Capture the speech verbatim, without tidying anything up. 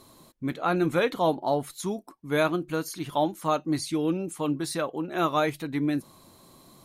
Mit einem Weltraumaufzug wären plötzlich Raumfahrtmissionen von bisher unerreichter Dimension.